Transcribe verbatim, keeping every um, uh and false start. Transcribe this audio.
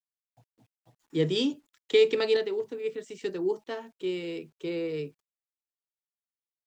¿Y a ti? ¿Qué, qué máquina te gusta? ¿Qué ejercicio te gusta? ¿Qué, qué...